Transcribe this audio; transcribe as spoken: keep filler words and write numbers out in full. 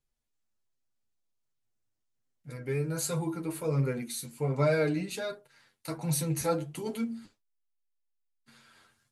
É bem nessa rua que eu tô falando ali, que se for, vai ali já tá concentrado tudo.